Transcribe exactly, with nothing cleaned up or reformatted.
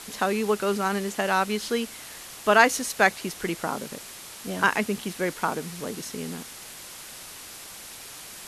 tell you what goes on in his head, obviously, but I suspect he's pretty proud of it. Yeah. I, I think he's very proud of his legacy in that.